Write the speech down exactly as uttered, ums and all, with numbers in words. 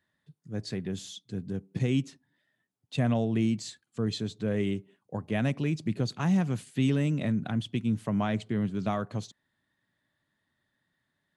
let's say this the, the paid channel leads versus the organic leads? Because I have a feeling, and I'm speaking from my experience with our customers,